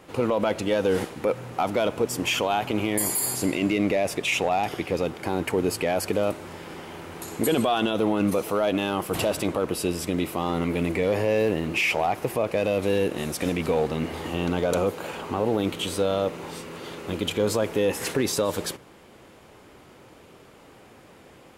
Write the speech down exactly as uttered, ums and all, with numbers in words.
put it all back together, but I've got to put some shellac in here, some Indian gasket shellac, because I kind of tore this gasket up. I'm going to buy another one, but for right now, for testing purposes, it's going to be fine. I'm going to go ahead and shellac the fuck out of it, and it's going to be golden. And I got to hook my little linkages up. Linkage goes like this. It's pretty self-explanatory.